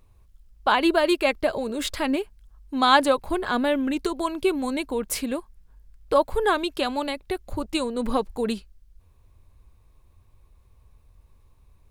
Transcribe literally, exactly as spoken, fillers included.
পারিবারিক একটা অনুষ্ঠানে মা যখন আমার মৃত বোনকে মনে করছিল, তখন আমি কেমন একটা ক্ষতি অনুভব করি।